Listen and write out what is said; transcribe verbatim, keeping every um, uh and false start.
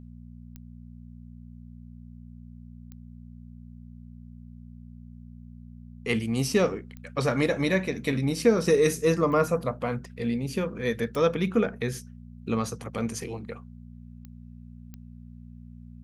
El inicio, o sea, mira, mira que, que el inicio, o sea, es, es lo más atrapante. El inicio eh, de toda película es lo más atrapante, según yo.